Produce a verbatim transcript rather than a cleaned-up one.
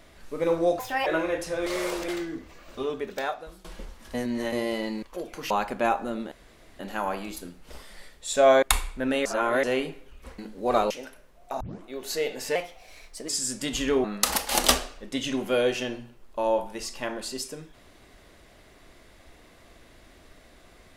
We're going to walk through and I'm going to tell you a little bit about them and then I'll push like about them and how I use them. So, Mamiya R S D, what I oh, you'll see it in a sec. So this is a digital, um, a digital version of this camera system.